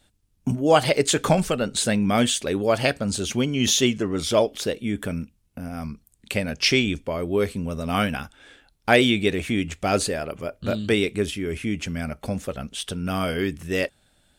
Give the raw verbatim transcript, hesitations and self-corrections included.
what it's a confidence thing mostly. What happens is when you see the results that you can um, can achieve by working with an owner, A, you get a huge buzz out of it, but mm. B, it gives you a huge amount of confidence to know that